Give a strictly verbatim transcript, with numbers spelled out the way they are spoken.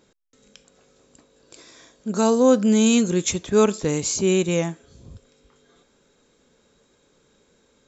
голодные игры четвертая серия